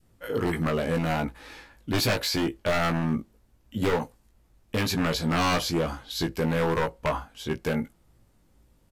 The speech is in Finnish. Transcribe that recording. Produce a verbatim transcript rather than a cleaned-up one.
ryhmälle enää. Lisäksi äm, jo ensimmäisen Aasia, sitten Eurooppa, sitten